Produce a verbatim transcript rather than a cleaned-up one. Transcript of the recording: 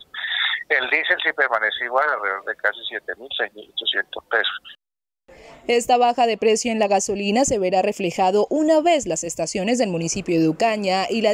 El diésel sí permanece igual, alrededor de casi siete mil, seis mil ochocientos pesos. Esta baja de precio en la gasolina se verá reflejado una vez las estaciones del municipio de Ucaña y la